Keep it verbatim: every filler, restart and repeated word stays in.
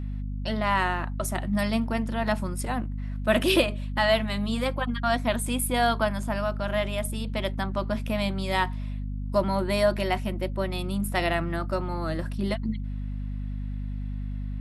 la, o sea, no le encuentro la función. Porque, a ver, me mide cuando hago ejercicio, cuando salgo a correr y así, pero tampoco es que me mida como veo que la gente pone en Instagram, ¿no? Como los kilómetros.